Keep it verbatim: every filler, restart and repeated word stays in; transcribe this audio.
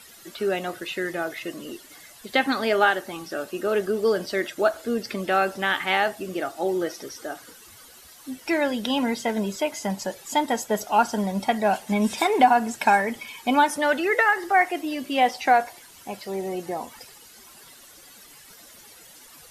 the two I know for sure dogs shouldn't eat. There's definitely a lot of things, though. If you go to Google and search what foods can dogs not have, you can get a whole list of stuff. Girly Gamer seventy-six sent, sent us this awesome Nintendo Nintendogs card and wants to know, do your dogs bark at the U P S truck? Actually, they don't.